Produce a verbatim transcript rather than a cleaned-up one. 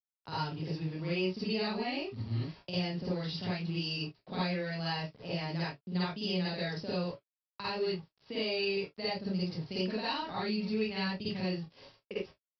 um, because we've been raised to be that way. Mm-hmm. And so we're just trying to be quieter and less and not, not be another. So I would say that's something to think about. Are you doing that because it's